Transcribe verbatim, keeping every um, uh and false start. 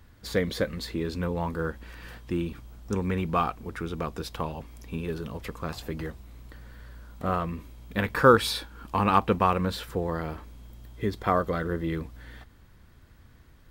Same sentence, he is no longer the little mini bot, which was about this tall. He is an ultra class figure. Um, and a curse on Optibotimus for uh, his Power Glide review.